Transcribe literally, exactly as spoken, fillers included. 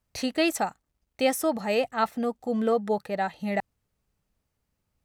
ठिकै छ, त्यसोभए आफ्नो कुम्लो बोकेर हिँड।